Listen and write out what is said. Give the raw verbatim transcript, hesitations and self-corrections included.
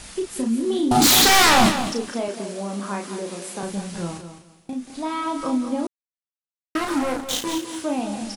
It's a me, declared the warm-hearted little southern girl. And Flag and No, I'm your true friend.